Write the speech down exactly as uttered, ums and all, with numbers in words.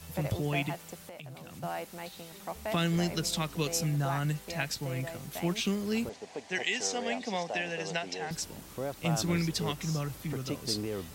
employed income. Finally, let's talk about some non-taxable income. Fortunately, there is some income out there that is not taxable, and so we're going to be talking about a few of those.